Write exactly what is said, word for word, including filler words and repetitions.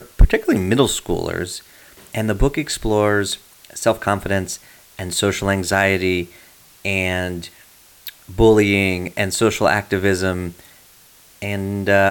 particularly middle schoolers, and the book explores self-confidence and social anxiety and bullying and social activism and uh,